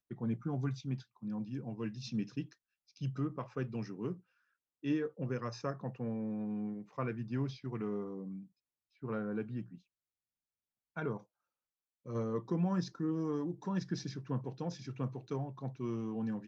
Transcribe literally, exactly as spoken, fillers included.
et qu'on n'est plus en vol symétrique, on est en, en vol dissymétrique, ce qui peut parfois être dangereux. Et on verra ça quand on fera la vidéo sur, le, sur la, la bille aiguille. Alors, euh, comment est-ce que, quand est-ce que c'est surtout important? C'est surtout important quand euh, on est en